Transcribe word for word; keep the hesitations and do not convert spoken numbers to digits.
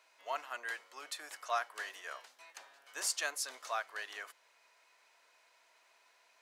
one hundred Bluetooth clock radio. This Jensen clock radio